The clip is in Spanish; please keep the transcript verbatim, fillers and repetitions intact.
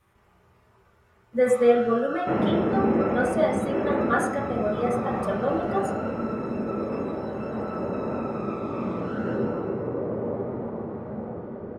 Desde el volumen quinto no se asignan más categorías taxonómicas.